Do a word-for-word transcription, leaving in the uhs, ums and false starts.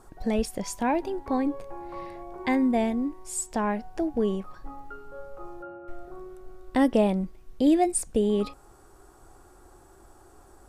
Place the starting point and then start the weave. Again, even speed.